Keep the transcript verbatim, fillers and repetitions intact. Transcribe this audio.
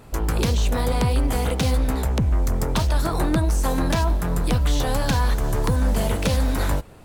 Яш мәләйендерген, атағы уның самрау, яхшыға күндерген.